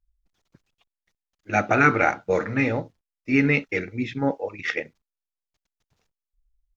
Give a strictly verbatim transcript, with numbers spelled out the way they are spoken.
La palabra Borneo tiene el mismo origen.